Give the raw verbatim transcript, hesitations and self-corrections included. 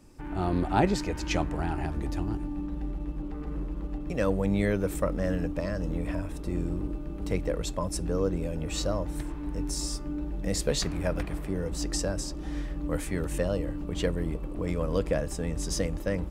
Um, I just get to jump around and have a good time. You know, when you're the front man in a band and you have to take that responsibility on yourself, it's, especially if you have like a fear of success or a fear of failure, whichever you, way you want to look at it, so I mean, it's the same thing.